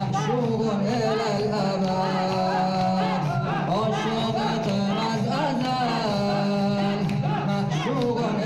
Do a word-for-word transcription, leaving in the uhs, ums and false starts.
محشور إلى الأبد عشقت من أزل محشور